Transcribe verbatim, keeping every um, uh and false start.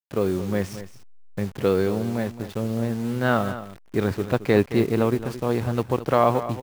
dentro de un mes. Dentro de un mes, eso no es nada. Y resulta que él, él ahorita estaba viajando por trabajo y